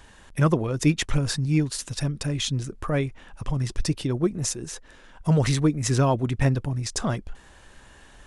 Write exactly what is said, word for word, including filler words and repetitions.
In other words, each person yields to the temptations that prey upon his particular weaknesses, and what his weaknesses are will depend upon his type.